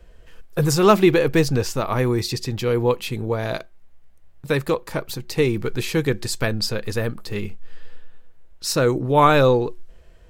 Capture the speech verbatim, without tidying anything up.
And there's a lovely bit of business that I always just enjoy watching where they've got cups of tea, but the sugar dispenser is empty. So while